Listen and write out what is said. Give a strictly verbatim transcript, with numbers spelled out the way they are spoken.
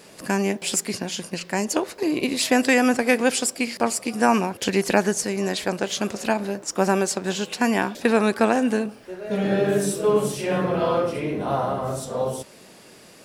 Spotkanie wszystkich naszych mieszkańców i świętujemy tak jak we wszystkich polskich domach, czyli tradycyjne, świąteczne potrawy. Składamy sobie życzenia, śpiewamy kolędy. Chrystus się rodzi nas.